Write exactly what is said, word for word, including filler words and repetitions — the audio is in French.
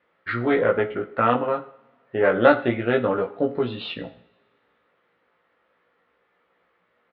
jouer avec le timbre et à l'intégrer dans leur composition.